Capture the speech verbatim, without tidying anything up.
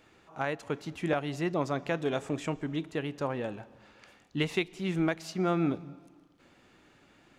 à être titularisés dans un cadre de la fonction publique territoriale. L'effectif maximum